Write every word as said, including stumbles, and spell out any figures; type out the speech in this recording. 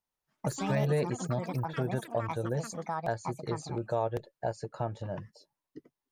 Australia is not included on the list as it is regarded as a continent.